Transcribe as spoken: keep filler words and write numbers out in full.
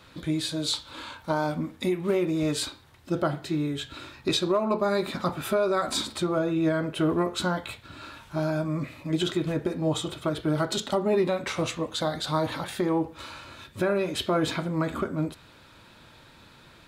pieces. Um, it really is the bag to use. It's a roller bag. I prefer that to a um, to a rucksack. Um, it just gives me a bit more sort of flexibility. I just I really don't trust rucksacks. I, I feel very exposed having my equipment.